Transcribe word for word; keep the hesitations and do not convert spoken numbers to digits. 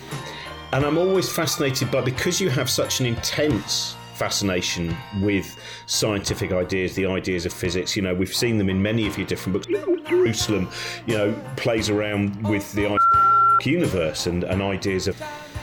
And I'm always fascinated by, because you have such an intense fascination with scientific ideas, the ideas of physics. You know, we've seen them in many of your different books. Jerusalem, you know, plays around with the universe and, and ideas of